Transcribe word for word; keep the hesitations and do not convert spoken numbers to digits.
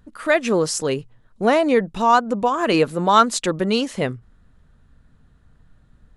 Incredulously, Lanyard pawed the body of the monster beneath him.